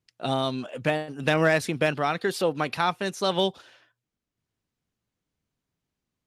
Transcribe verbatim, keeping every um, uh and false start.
Um, Ben, then we're asking Ben Braunecker. So my confidence level,